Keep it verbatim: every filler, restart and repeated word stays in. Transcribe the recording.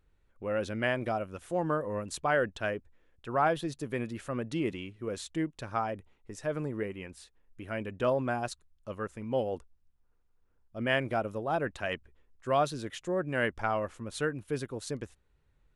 whereas a man-god of the former or inspired type derives his divinity from a deity who has stooped to hide his heavenly radiance behind a dull mask of earthly mold. A man-god of the latter type draws his extraordinary power from a certain physical sympathy